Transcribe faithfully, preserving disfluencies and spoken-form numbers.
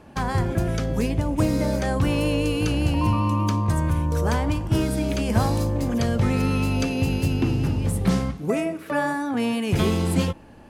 We don't win the weeds, climbing easily on a breeze. We're flying easy.